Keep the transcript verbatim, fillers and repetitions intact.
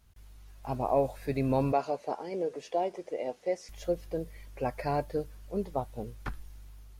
Aber auch für die Mombacher Vereine gestaltete er Festschriften, Plakate und Wappen.